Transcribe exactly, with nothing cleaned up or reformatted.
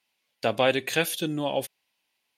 Da beide Kräfte nur auf